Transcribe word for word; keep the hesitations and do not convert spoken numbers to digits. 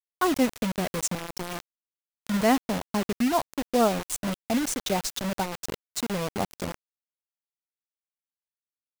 I don't think there is, my dear, and therefore I would not for worlds make any suggestion about it to Lord Lufton.